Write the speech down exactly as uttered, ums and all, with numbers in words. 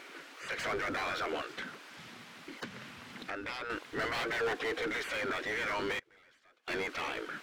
six hundred dollars a month. And then, remember I repeatedly saying that if you don't make the list at any time,